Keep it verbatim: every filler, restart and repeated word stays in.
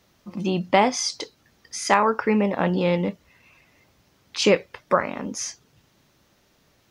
the best sour cream and onion chip brands.